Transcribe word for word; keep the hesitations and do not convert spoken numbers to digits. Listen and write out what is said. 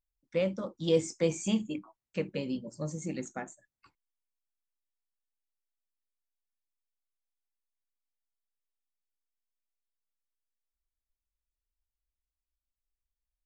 concreto y específico que pedimos. No sé si les pasa.